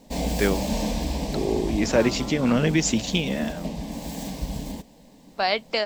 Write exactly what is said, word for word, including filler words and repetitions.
हो, तो ये सारी चीजें उन्होंने भी सीखी हैं। बट